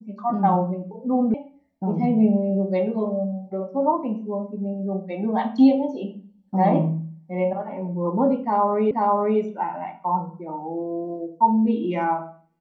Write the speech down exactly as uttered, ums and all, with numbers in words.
thì con ừ. tàu mình cũng đun đấy. Ừ. Thì thay vì mình dùng cái đường đường thốt nốt bình thường thì mình dùng cái đường ăn chiên đấy chị. Đấy. Ừ. Thế nên nó lại vừa mất đi calories, calories và lại còn kiểu không bị uh,